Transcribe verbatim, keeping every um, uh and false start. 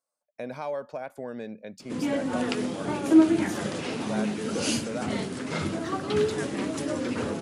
and how our platform and, and team stack up. Come over here. Glad to that.